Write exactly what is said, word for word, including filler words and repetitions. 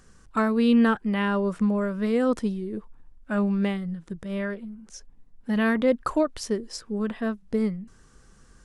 Are we not now of more avail to you, O men of the Barrens, than our dead corpses would have been?